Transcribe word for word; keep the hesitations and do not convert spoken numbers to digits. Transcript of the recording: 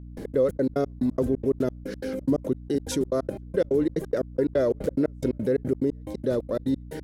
da waɗannan magunguna, amma ku iya cewa da wuri ake amfani da waɗannan sinadarai domin yaki da ƙwari